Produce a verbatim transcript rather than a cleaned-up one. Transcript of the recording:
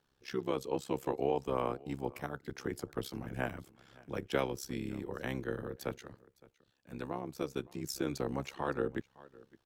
Tshuva is also for all the evil character traits a person might have, like jealousy or anger, et cetera. And the Rambam says that these sins are much harder